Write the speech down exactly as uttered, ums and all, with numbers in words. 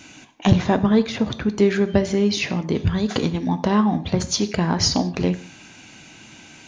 Elle fabrique surtout des jeux basés sur des briques élémentaires en plastique à assembler.